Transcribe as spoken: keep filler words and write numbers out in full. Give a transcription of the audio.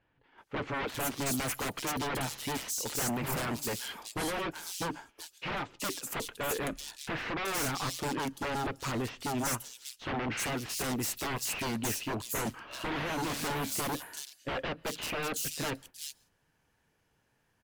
för att få svenskt medborgarskap, så är det rasist och främlingsfientlig. Hon har ju hon kraftigt fått äh, försvara att hon utnämnde Palestina som en självständig stat tjugo fjorton. Hon hänvisar till äh, öppet köp